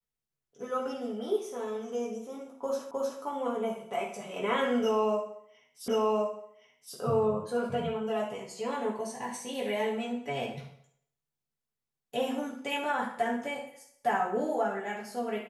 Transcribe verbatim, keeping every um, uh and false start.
Lo minimizan, le dicen cosas cosas como les está exagerando, so so solo está llamando la atención o cosas así. Realmente es un tema bastante tabú hablar sobre